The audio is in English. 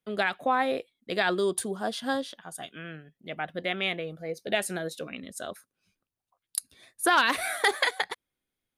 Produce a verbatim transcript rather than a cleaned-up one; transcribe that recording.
got quiet. They got a little too hush-hush. I was like, mm, they're about to put that mandate in place. But that's another story in itself. So I...